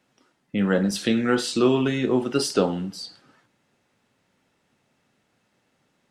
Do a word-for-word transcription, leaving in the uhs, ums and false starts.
He ran his fingers slowly over the stones.